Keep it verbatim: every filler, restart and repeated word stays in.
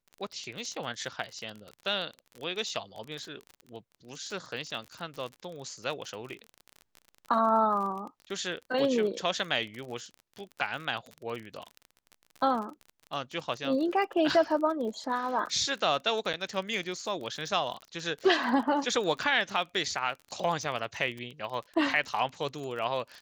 我挺喜欢吃海鲜的，但我有个小毛病是，我不是很想看到动物死在我手里。哦，就是我去所以你超市买鱼，我是不敢买活鱼的。嗯，啊，就好像你应该可以叫他帮你杀吧？是的，但我感觉那条命就算我身上了，就是就是我看着他被杀，哐一下把他拍晕，然后开膛破肚，然后